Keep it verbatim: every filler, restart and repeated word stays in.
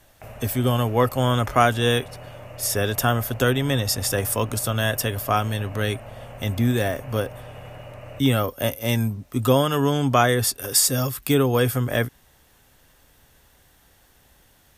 If you're going to work on a project, set a timer for thirty minutes and stay focused on that. Take a five-minute break and do that. But, you know, and, and go in a room by yourself. Get away from every